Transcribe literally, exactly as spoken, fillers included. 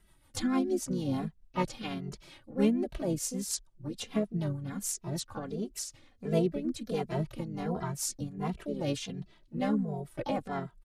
Time is near at hand when the places which have known us as colleagues, labouring together, can know us in that relation no more forever.